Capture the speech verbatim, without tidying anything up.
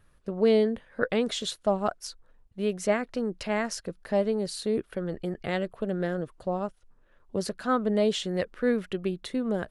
The wind, her anxious thoughts, the exacting task of cutting a suit from an inadequate amount of cloth, was a combination that proved to be too much